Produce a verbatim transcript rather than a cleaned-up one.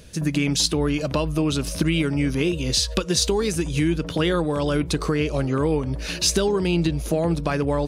the game's story above those of three or New Vegas, but the stories that you, the player, were allowed to create on your own still remained informed by the world